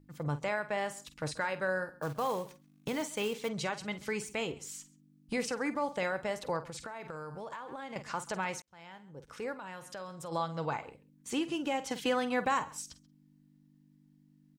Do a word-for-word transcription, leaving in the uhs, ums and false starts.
from a therapist, prescriber, or both in a safe and judgment-free space. Your Cerebral therapist or prescriber will outline a customized plan with clear milestones along the way, so you can get to feeling your best.